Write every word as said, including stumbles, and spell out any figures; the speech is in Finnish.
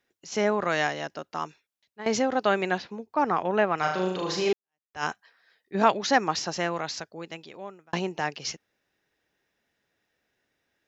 seuroja ja tota, näin seuratoiminnassa mukana olevana tuntuu siltä, että yhä useammassa seurassa kuitenkin on vähintäänkin sit